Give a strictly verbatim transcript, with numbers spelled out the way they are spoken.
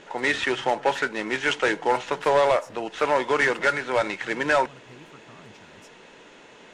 Komisija u svom posljednjem izvještaju konstatovala da u Crnoj Gori organizovani kriminal